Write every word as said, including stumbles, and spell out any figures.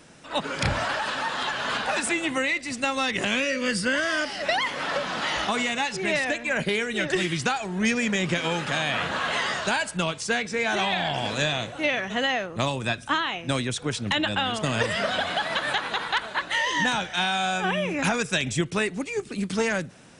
I haven't seen you for ages now, like, hey, what's up? Oh, yeah, that's great. Yeah. Stick your hair in your cleavage. That'll really make it okay. That's not sexy at Here. all. Yeah. Here, hello. Oh, that's... Hi. No, you're squishing them together. Oh. It's not helpful. Now, um, how are things? You play... What do you... You play a...